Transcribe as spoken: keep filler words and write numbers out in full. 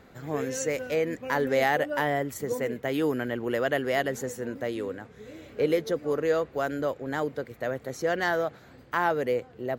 once en Alvear al sesenta y uno, en el Boulevard Alvear al sesenta y uno. El hecho ocurrió cuando un auto que estaba estacionado abre la